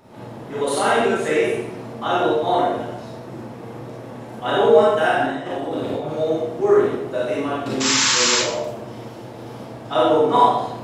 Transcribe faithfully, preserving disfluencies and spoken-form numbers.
You will sign in good faith, I will honor that. I don't want that man or woman to go home worried that they might lose their job. I will not